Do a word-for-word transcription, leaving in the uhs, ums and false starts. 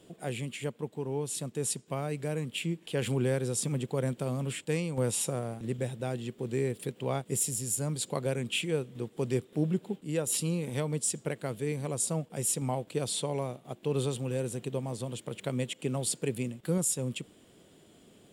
A gente já procurou se antecipar e garantir que as mulheres acima de quarenta anos tenham essa liberdade de poder efetuar esses exames com a garantia do poder público e assim realmente se precaver em relação a esse mal que assola a todas as mulheres aqui do Amazonas praticamente que não se previnem. Câncer é um tipo